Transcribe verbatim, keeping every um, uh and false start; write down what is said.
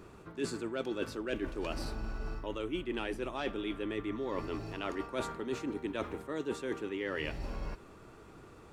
This is a rebel that surrendered to us. Although he denies it, I believe there may be more of them, and I request permission to conduct a further search of the area.